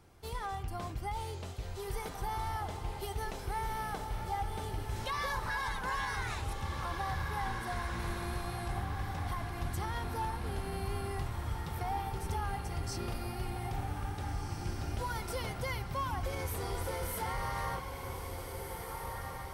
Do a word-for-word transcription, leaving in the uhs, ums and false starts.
I don't play music loud, hear the crowd yelling, go hot run! All my friends are near, happy times are here, fans start to cheer. One, two, three, four, this is the sound.